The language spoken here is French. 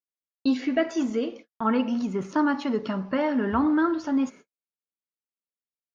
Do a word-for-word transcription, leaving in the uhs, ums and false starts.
Il fut baptisé en l'église Saint-Matthieu de Quimper le lendemain de sa naissance.